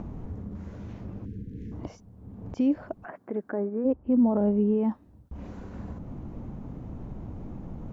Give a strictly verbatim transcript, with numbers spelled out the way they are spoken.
Стих о стрекозе и муравье.